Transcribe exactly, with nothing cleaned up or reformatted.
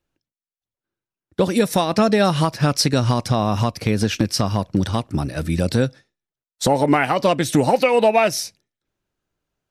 Doch ihr Vater, der hartherzige Harter Hartkäseschnitzer Hartmut Hartmann, erwiderte: »Sag mal, Hertha, bist du Harte oder was?«